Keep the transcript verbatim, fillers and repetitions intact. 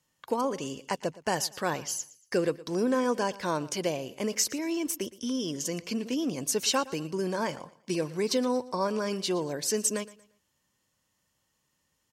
Quality at the best price. Go to Blue Nile dot com today and experience the ease and convenience of shopping Blue Nile, the original online jeweler since nineteen...